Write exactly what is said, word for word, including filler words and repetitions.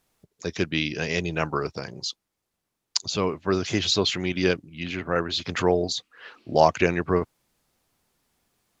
It could be any number of things. So for the case of social media, use your privacy controls, lock down your profile.